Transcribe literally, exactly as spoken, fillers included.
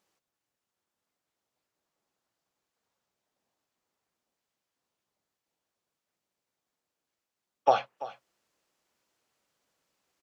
Ôi!